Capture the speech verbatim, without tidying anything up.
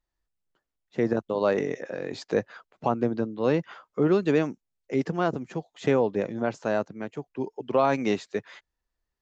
Şeyden dolayı e, işte bu pandemiden dolayı. Öyle olunca benim eğitim hayatım çok şey oldu ya, üniversite hayatım ya çok du- durağan geçti.